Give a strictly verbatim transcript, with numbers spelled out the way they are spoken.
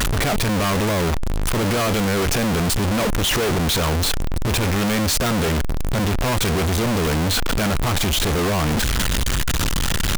The captain bowed low, for the guard and their attendants would not prostrate themselves, but had remained standing, and departed with his underlings, down a passage to the right.